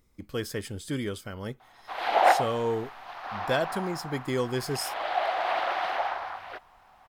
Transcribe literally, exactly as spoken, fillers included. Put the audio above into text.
PlayStation Studios family. So that to me is a big deal. This is